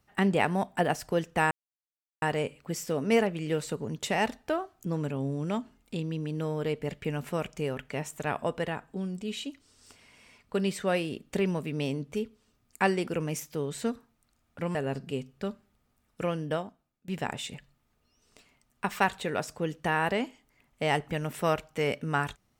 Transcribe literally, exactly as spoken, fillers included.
Andiamo ad ascoltare questo meraviglioso concerto numero uno in Mi minore per pianoforte e orchestra opera undici con i suoi tre movimenti: allegro maestoso, rondò larghetto, rondò vivace. A farcelo ascoltare è al pianoforte Martin